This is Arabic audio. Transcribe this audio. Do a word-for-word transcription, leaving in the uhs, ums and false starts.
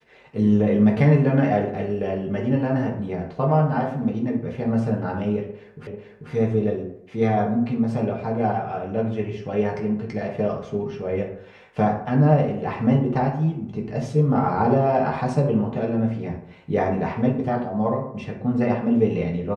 ال- المكان اللي انا ال- ال- المدينه اللي انا هبنيها، طبعا عارف المدينه بيبقى فيها مثلا عماير، وفي- وفيها فيلل، فيها ممكن مثلا لو حاجه لاكجري شويه هتلاقي ممكن تلاقي فيها قصور شويه. فانا الاحمال بتاعتي بتتقسم على حسب المنطقه اللي انا فيها. يعني الاحمال بتاعت عماره مش هتكون زي احمال فيلا. يعني